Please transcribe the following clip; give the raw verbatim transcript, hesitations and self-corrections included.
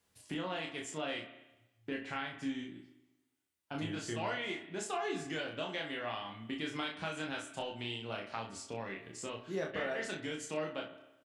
feel like it's like they're trying to. I mean, the story the story is good. Don't get me wrong, because my cousin has told me like how the story is. So yeah, but there's I, a good story, but